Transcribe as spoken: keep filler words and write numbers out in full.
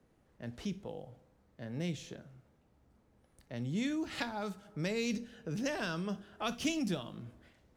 and people and nation. And you have made them a kingdom